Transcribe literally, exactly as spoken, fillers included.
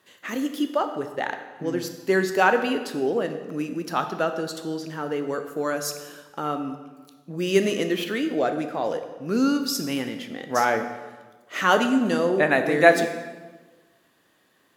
How do you keep up with that? Well, there's there's got to be a tool, and we, we talked about those tools and how they work for us. Um, we in the industry, what do we call it? Moves management. Right. How do you know? And I think that's...